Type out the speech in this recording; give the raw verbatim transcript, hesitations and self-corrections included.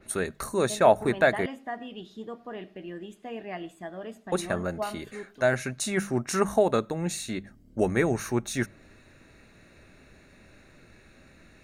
所以特效会带给肤浅问题，但是技术之后的东西我没有说技术。